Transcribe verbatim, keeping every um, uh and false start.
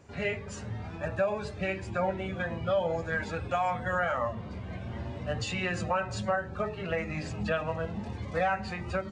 pigs, and those pigs don't even know there's a dog around. And she is one smart cookie, ladies and gentlemen. We actually took